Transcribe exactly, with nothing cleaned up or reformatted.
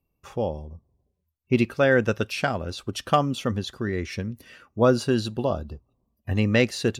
fall. He declared that the chalice which comes from his creation was his blood, and he makes it